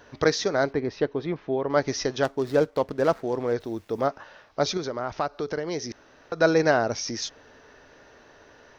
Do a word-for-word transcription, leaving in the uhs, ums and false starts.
impressionante che sia così in forma, che sia già così al top della formula e tutto, ma, ma scusa, ma ha fatto tre mesi ad allenarsi